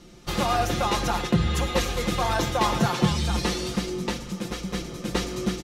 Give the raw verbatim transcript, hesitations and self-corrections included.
Fire starter, twisted fire starter.